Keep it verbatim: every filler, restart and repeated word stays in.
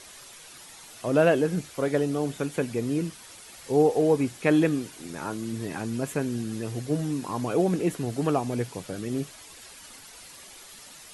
او لا لا، لازم تتفرج عليه، ان هو مسلسل جميل. هو هو بيتكلم عن عن مثلا هجوم عم... هو من اسمه هجوم العمالقة، فاهماني؟